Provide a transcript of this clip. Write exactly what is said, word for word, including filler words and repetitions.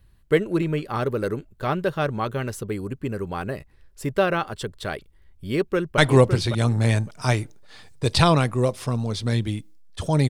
பெண் உரிமை ஆர்வலரும் காந்தஹார் மாகாண சபை உறுப்பினருமான Sitara Achakzai, April I grew up as a young man. I the town I grew up from was maybe twenty